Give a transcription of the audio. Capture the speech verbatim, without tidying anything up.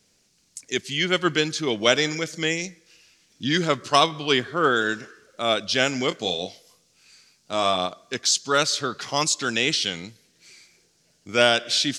If you've ever been to a wedding with me, you have probably heard uh, Jen Whipple uh, express her consternation that she